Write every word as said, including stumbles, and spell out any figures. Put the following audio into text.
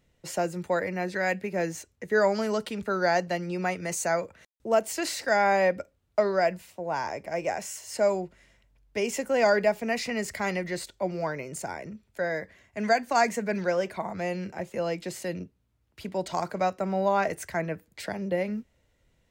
It's as important as red, because if you're only looking for red, then you might miss out. Let's describe a red flag, I guess. So basically our definition is kind of just a warning sign for, and red flags have been really common. I feel like just in people talk about them a lot. It's kind of trending.